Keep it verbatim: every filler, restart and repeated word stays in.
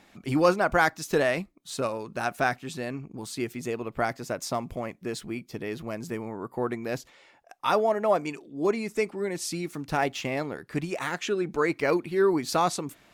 He wasn't at practice today, so that factors in. We'll see if he's able to practice at some point this week. Today's Wednesday when we're recording this. I want to know, I mean, what do you think we're going to see from Ty Chandler? Could he actually break out here? We saw some